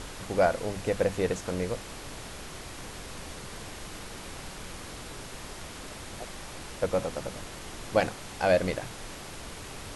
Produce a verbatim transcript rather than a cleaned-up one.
jugar un ¿qué prefieres conmigo? Toco, toco, toco. Bueno, a ver, mira.